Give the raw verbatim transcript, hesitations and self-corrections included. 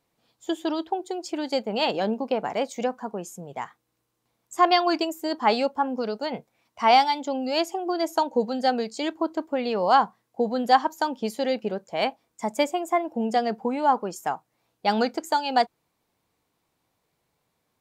수술 후 통증 치료제 등의 연구 개발에 주력하고 있습니다. 삼양홀딩스 바이오팜 그룹은 다양한 종류의 생분해성 고분자 물질 포트폴리오와 고분자 합성 기술을 비롯해 자체 생산 공장을 보유하고 있어 약물 특성에 맞